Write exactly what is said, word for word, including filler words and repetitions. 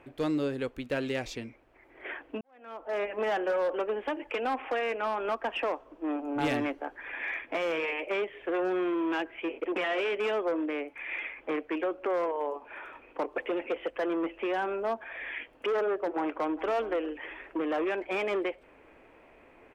actuando desde el hospital de Allen? Bueno, eh, mira, lo, lo que se sabe es que no fue, no no cayó una avioneta. Eh, es un accidente aéreo donde el piloto, por cuestiones que se están investigando, pierde como el control del, del avión en el destino.